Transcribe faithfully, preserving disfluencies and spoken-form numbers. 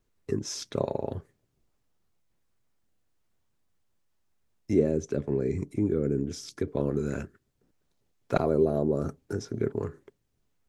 Install. Yeah, it's definitely, you can go ahead and just skip on to that. Dalai Lama, that's a good one.